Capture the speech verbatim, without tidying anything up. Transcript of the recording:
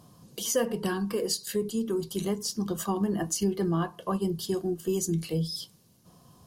Dieser Gedanke ist für die durch die letzten Reformen erzielte Marktorientierung wesentlich.